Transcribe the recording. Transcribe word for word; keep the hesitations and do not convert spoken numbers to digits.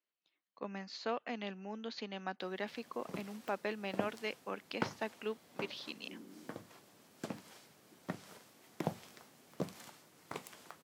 Comenzó en el mundo cinematográfico en un papel menor de Orquesta Club Virginia.